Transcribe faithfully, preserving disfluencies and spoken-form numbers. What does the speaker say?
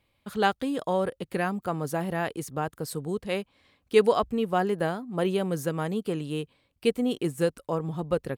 اخلاقی اور اکرام کا مظاہرہ اس بات کا ثبوت ہے کہ وہ اپنی والدہ مریم الزمانی کے لیے کتنی عزت اور محبت رکھتے